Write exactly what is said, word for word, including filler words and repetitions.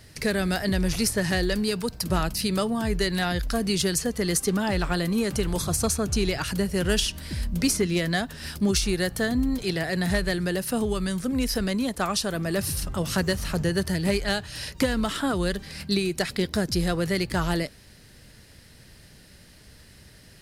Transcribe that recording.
كرما أن مجلسها لم يبت بعد في موعد انعقاد جلسة الاستماع العلنية المخصصة لأحداث الرش بسليانة، مشيرة إلى أن هذا الملف هو من ضمن ثمانية عشر ملف أو حدث حددتها الهيئة كمحاور لتحقيقاتها، وذلك على